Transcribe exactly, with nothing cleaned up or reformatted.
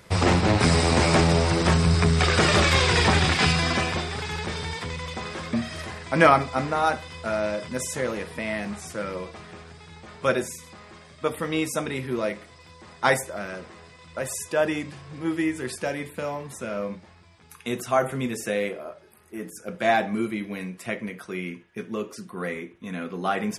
No, I'm I'm not uh, necessarily a fan. So, but it's but for me, somebody who like I uh, I studied movies or studied film, so it's hard for me to say uh, it's a bad movie when technically it looks great. You know, the lighting's